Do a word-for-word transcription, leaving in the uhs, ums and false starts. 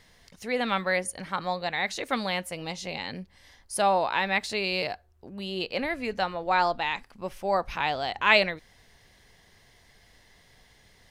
Three of the members in Hot Mulligan are actually from Lansing, Michigan. So I'm actually, we interviewed them a while back before Pilot. I interviewed